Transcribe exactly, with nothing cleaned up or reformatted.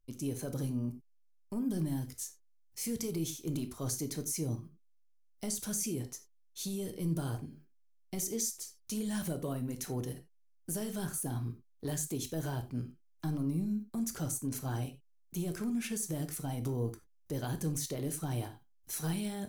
mit dir verbringen. Unbemerkt führt er dich in die Prostitution. Es passiert hier in Baden. Es ist die Loverboy-Methode. Sei wachsam, lass dich beraten. Anonym und kostenfrei. Diakonisches Werk Freiburg. Beratungsstelle Freier. Freier